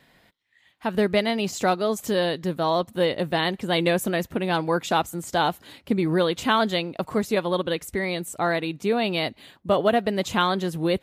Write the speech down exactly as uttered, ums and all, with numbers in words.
Have there been any struggles to develop the event? Because I know sometimes putting on workshops and stuff can be really challenging. Of course, you have a little bit of experience already doing it, but what have been the challenges with